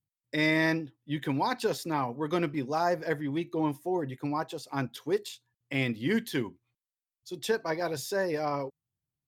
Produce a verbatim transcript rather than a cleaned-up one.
And you can watch us now. We're going to be live every week going forward. You can watch us on Twitch and YouTube. So, Chip, I got to say, uh,